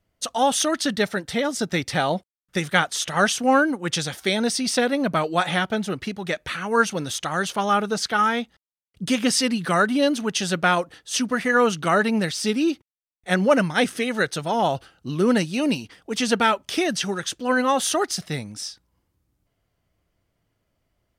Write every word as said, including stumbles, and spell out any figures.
It's all sorts of different tales that they tell. They've got Starsworn, which is a fantasy setting about what happens when people get powers when the stars fall out of the sky. Giga City Guardians, which is about superheroes guarding their city. And one of my favorites of all, Luna Uni, which is about kids who are exploring all sorts of things.